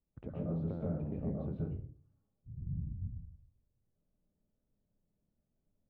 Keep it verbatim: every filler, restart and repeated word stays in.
to understand he exited.